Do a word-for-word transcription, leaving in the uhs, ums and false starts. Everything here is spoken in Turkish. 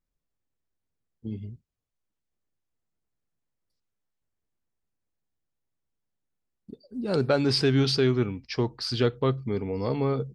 Hı hı. Yani ben de seviyor sayılırım. Çok sıcak bakmıyorum ona ama